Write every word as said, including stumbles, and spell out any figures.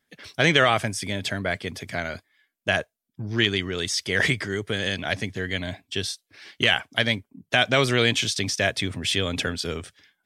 I think their offense is going to turn back into kind of that really, really scary group. And I think they're going to just, yeah, I think that, that was a really interesting stat too from Sheila in terms of